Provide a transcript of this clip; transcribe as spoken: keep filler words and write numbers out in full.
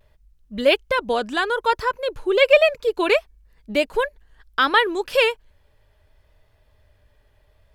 ব্লেডটা বদলানোর কথা আপনি ভুলে গেলেন কী করে? দেখুন, আমার মুখে